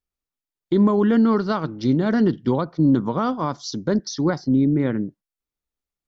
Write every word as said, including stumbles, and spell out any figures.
Imawlan ur d aɣ-ǧǧin ara neddu akken nebɣa ɣef ssebba n teswiɛt n yimiren.